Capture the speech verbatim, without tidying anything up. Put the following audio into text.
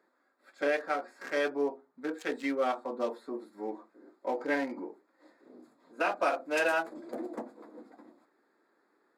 W Czechach z Chebu wyprzedziła hodowców z dwóch okręgów. Za partnera